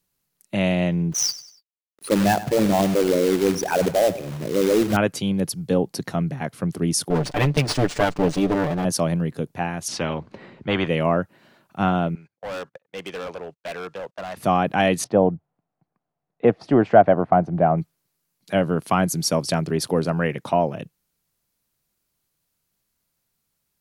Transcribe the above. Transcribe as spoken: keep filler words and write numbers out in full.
And from that point on, the Ray was out of the ballgame. The Ray's not a team that's built to come back from three scores. I didn't think Stuart Straft was either, and I saw Henry Cook pass, so maybe they are. Um, or maybe they're a little better built than I thought. I still, if Stuart Straft ever finds them down, ever finds themselves down three scores, I'm ready to call it.